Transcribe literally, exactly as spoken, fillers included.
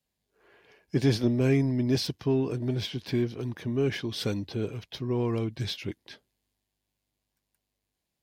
It is the main municipal, administrative and commercial centre of Tororo District.